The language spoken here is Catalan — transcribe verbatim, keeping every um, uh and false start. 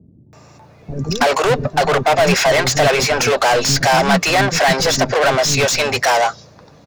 El grup agrupava diferents televisions locals que emetien franges de programació sindicada.